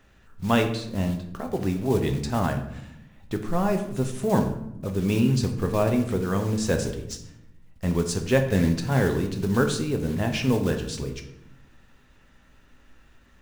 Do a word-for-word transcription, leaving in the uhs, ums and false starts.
might, and probably would in time, deprive the former of the means of providing for their own necessities, and would subject them entirely to the mercy of the national legislature.